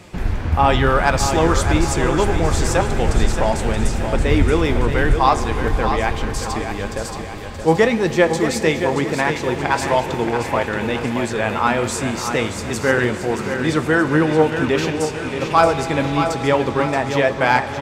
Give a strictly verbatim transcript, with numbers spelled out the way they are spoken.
Uh, you're at a slower speed, so you're a little bit more susceptible to these crosswinds, but they really were very positive with their reactions to the uh, test tube. Well, getting the jet to a state where we can actually pass it off to the warfighter and they can use it at an I O C state is very important. These are very real-world conditions. The pilot is going to need to be able to bring that jet back